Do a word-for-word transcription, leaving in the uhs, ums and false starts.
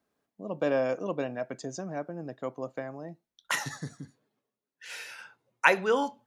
A little bit of a little bit of nepotism happened in the Coppola family. I will